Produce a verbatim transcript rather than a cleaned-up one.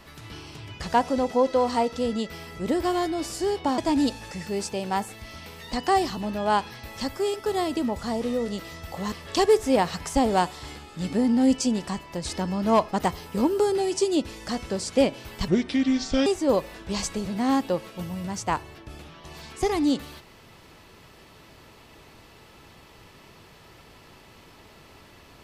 価格の高騰を背景に売る側のスーパー型に工夫しています。高い葉物はひゃくえんくらいでも買えるように、キャベツや白菜はにぶんのいちにカットしたもの、またよんぶんのいちにカットして食べきりサイズを増やしているなと思いました。さらに